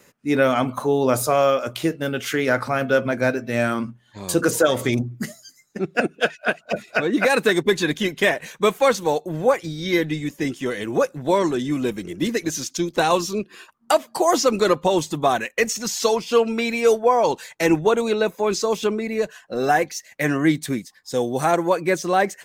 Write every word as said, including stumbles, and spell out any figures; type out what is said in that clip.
you know, I'm cool. I saw a kitten in a tree. I climbed up and I got it down, oh, took a selfie. Well, you got to take a picture of the cute cat. But first of all, what year do you think you're in? What world are you living in? Do you think this is two thousand? Of course I'm going to post about it. It's the social media world. And what do we live for in social media? Likes and retweets. So how do what gets likes?